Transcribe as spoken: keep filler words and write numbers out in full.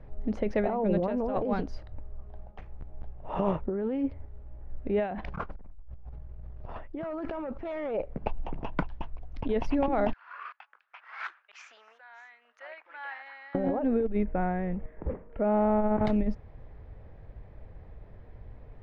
and takes everything oh, from the chest all at once. Oh, really? Yeah. Yo, look, I'm a parrot. Yes, you are. And we'll be fine. Promise.